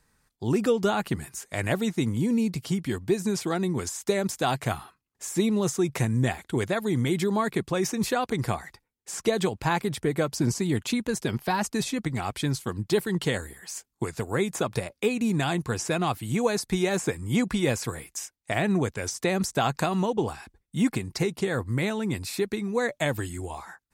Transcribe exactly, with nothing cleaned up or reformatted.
Legal documents and everything you need to keep your business running with Stamps dot com. Seamlessly connect with every major marketplace and shopping cart. Schedule package pickups and see your cheapest and fastest shipping options from different carriers, with rates up to eighty-nine percent off U S P S and U P S rates. And with the Stamps dot com mobile app, you can take care of mailing and shipping wherever you are.